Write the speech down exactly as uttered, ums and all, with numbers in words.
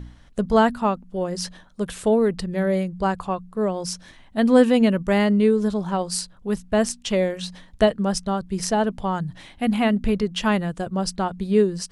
The Black Hawk boys looked forward to marrying Black Hawk girls and living in a brand-new little house with best chairs that must not be sat upon and hand-painted china that must not be used.